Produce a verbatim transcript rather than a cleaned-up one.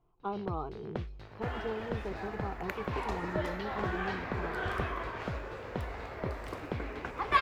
I'm Ronnie. Come join me as I talk about everything on the internet and in the